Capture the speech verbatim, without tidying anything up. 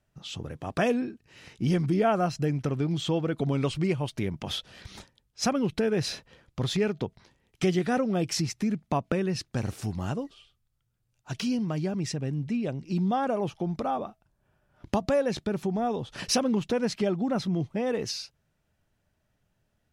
sobre papel y enviadas dentro de un sobre como en los viejos tiempos. ¿Saben ustedes, por cierto, que llegaron a existir papeles perfumados? Aquí en Miami se vendían y Mara los compraba. Papeles perfumados. ¿Saben ustedes que algunas mujeres